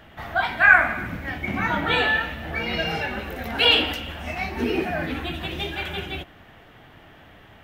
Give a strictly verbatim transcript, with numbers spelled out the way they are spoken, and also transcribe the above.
Good girl. Come on, B. B.